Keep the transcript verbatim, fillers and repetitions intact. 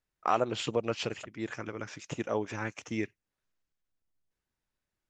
عالم السوبر ناتشرال كبير، خلي بالك، في كتير قوي، في حاجات كتير.